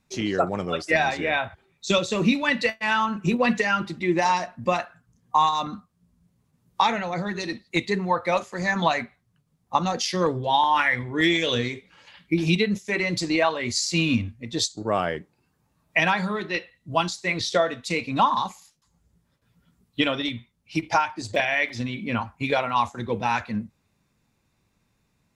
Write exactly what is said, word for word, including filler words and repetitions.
or one of those like, things. Yeah, yeah, yeah. So, so he went down, he went down to do that, but um, I don't know. I heard that it, it didn't work out for him. Like, I'm not sure why really. He, he didn't fit into the L A scene. It just, right. And I heard that once things started taking off, you know, that he, he packed his bags and he, you know, he got an offer to go back and